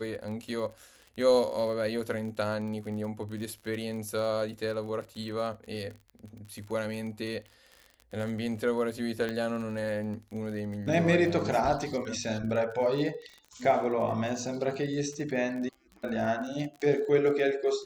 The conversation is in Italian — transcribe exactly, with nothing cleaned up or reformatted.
Poi anch'io, io ho, vabbè, io ho trenta anni, quindi ho un po' più di esperienza di te lavorativa e sicuramente l'ambiente lavorativo italiano non è uno dei migliori. Non è meritocratico, mi sembra, e poi, cavolo, a me sembra che gli stipendi italiani, per quello che è il costo